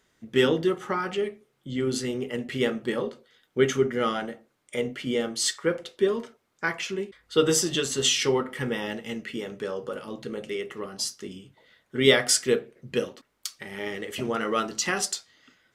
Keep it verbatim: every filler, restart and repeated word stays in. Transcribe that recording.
build a project using npm build, which would run npm script build actually. So this is just a short command, npm build, but ultimately it runs the React script build. And if you want to run the test,